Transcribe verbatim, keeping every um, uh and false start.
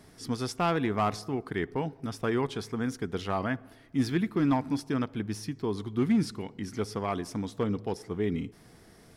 smo zastavili varstvo ukrepov nastajajoče slovenske države in z veliko enotnostjo na plebiscitu zgodovinsko izglasovali samostojno pot Sloveniji.